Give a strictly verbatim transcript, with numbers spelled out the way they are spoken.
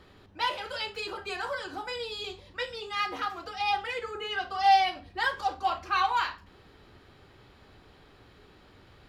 แม่เห็นตัวเองดีคนเดียวแล้วคนอื่นเขาไม่มีไม่มีงานทำเหมือนตัวเองไม่ได้ดูดีแบบตัวเองแล้วกดกดเขาอ่ะ